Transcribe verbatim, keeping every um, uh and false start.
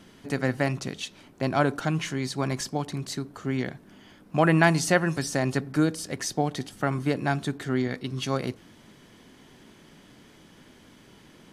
advantage than other countries when exporting to Korea. More than ninety-seven percent of goods exported from Vietnam to Korea enjoy a